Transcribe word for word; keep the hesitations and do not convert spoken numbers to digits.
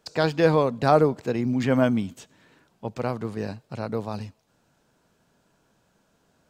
z každého daru, který můžeme mít, opravdově radovali.